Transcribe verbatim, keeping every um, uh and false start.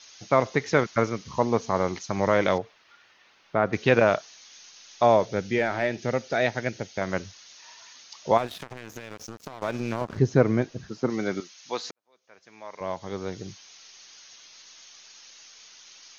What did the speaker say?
تعرف تكسب انت لازم تخلص على الساموراي الاول. بعد كده اه ببيع هينتربت اي حاجه انت بتعملها. وقعد يشرح لي ازاي، بس ده صعب. قال لي ان هو خسر من خسر من البوس فوق ثلاثين مره او حاجه زي كده.